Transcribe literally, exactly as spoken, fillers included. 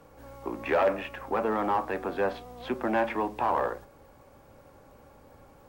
who judged whether or not they possessed supernatural power.